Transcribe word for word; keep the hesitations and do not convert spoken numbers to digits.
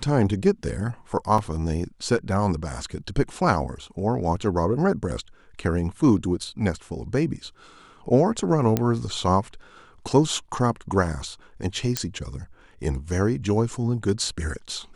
time to get there, for often they set down the basket to pick flowers or watch a robin redbreast carrying food to its nest full of babies, or to run over the soft, close-cropped grass and chase each other in very joyful and good spirits.